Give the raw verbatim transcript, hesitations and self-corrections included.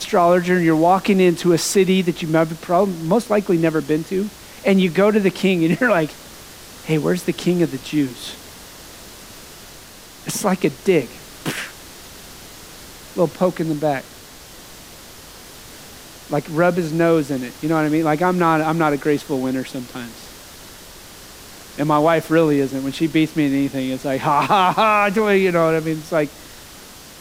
astrologer and you're walking into a city that you might be probably most likely never been to, and you go to the king and you're like, hey, where's the king of the Jews? It's like a dig. A little poke in the back. Like rub his nose in it. You know what I mean? Like I'm not I'm not a graceful winner sometimes. And my wife really isn't. When she beats me in anything, it's like, ha ha ha, you know what I mean? It's like,